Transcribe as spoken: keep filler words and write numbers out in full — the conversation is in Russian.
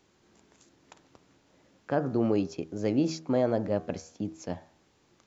как думаете зависит моя нога проститься